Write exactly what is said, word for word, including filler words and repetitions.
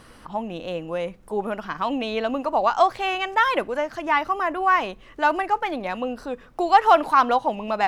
ห้องนี้เองเว้ยกูเป็นคนหาห้องนี้แล้วมึงก็บอกว่าโอเคงั้นได้เดี๋ยวกูจะขยายเข้ามาด้วยแล้วมันก็เป็นอย่างเงี้ยมึงคือกูก็ทนความรกของมึงมาแบบ